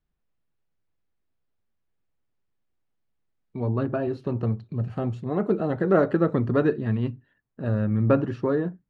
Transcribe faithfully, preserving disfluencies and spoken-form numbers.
والله بقى يا اسطى، انت مت- ما تفهمش ان انا كنت انا كده كده كنت بادئ يعني ايه، آه، من بدري شويه.